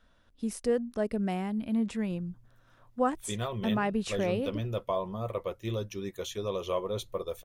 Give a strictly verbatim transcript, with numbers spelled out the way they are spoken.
He stood like a man in a dream. What? Finalment, Am I betrayed? l'Ajuntament de Palma repetí l'adjudicació de les obres per defecte.